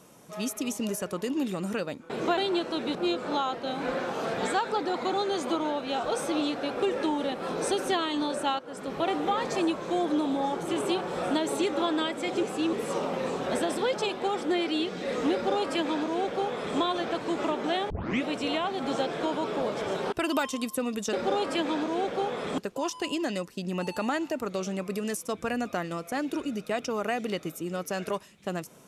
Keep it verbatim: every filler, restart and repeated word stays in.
двісті вісімдесят один мільйон гривень. Прийнято бюджетні плати заклади охорони здоров'я, освіти, культури, соціального захисту передбачені в повному обсязі на всі дванадцять осіб. Зазвичай кожен рік ми протягом року мали таку проблему і виділяли додатково кошти. Передбачені в цьому бюджеті протягом року кошти і на необхідні медикаменти, продовження будівництва перинатального центру і дитячого реабілітаційного центру та на